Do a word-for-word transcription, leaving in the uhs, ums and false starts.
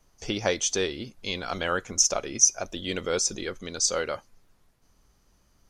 PhD in American Studies at the University of Minnesota.